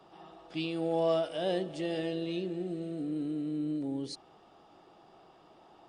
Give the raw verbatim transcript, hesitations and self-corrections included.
وأجل مسمى